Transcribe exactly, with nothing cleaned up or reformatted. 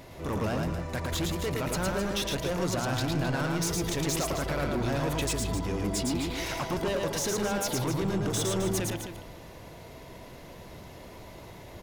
Problém? Tak přijďte dvacátého čtvrtého září na náměstí Přemysla Otakara druhého. v Českých Budějovicích a poté od sedmnácti hodin do Solnice